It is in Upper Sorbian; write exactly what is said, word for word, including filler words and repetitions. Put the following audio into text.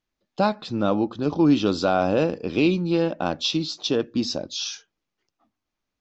Tak nawuknychu hižo zahe rjenje a čisće pisać.